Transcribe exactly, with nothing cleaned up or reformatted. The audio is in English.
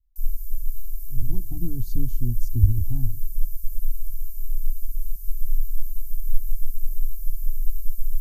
And what other associates did he have?